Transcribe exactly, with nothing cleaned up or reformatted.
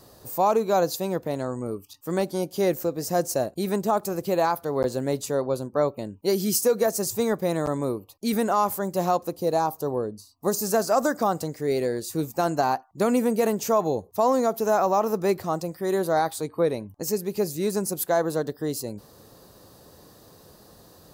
Fadu got his finger painter removed for making a kid flip his headset. He even talked to the kid afterwards and made sure it wasn't broken. Yet he still gets his finger painter removed, even offering to help the kid afterwards. Versus as other content creators who've done that don't even get in trouble. Following up to that, a lot of the big content creators are actually quitting. This is because views and subscribers are decreasing.